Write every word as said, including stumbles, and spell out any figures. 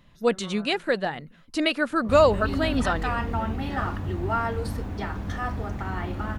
What did you give her then to make her forgo her claims on you?